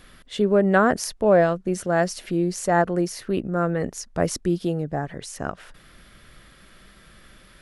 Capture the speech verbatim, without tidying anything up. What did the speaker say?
She would not spoil these last few sadly sweet moments by speaking about herself.